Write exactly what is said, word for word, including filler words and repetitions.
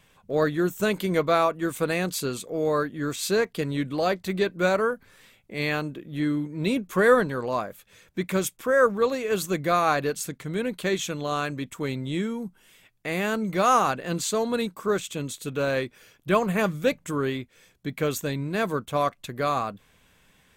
or you're thinking about your finances, or you're sick and you'd like to get better, and you need prayer in your life, because prayer really is the guide. It's the communication line between you and God. And so many Christians today don't have victory because they never talk to God.